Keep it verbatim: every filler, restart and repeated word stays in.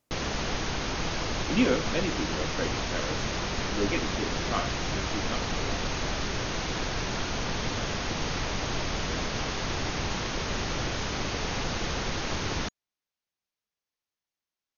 In Europe, many people are afraid of terrorism, and they're getting killed at times for keeping up with it.